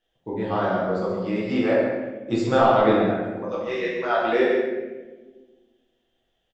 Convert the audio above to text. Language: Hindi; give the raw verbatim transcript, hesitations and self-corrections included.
क्योंकि हाँ यार बस अब ये ही है, इसमें आगे जाना है, मतलब यही है कि मैं अगले